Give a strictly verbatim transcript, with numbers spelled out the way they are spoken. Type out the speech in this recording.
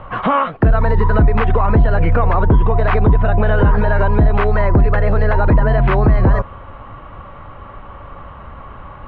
हाँ करा मैंने जितना भी मुझको हमेशा लगी कम, अब तुझको क्या लगे मुझे फर्क, मेरा लान मेरा गन मेरे मुंह में, गोली बारी होने लगा बेटा मेरे फ्लो में।